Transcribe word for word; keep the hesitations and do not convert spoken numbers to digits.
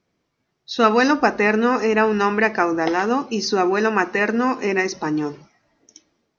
Su abuelo paterno era un hombre acaudalado y su abuelo materno era español.